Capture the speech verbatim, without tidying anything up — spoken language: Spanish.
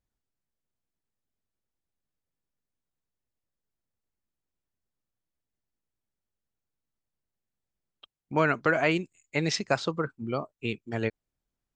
Bueno, pero ahí, en ese caso, por ejemplo, eh, me alegra.